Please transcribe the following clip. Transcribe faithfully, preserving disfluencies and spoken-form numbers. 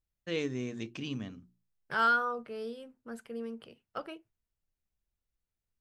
de, de, de crimen. Ah, ok. Más crimen que. Ok.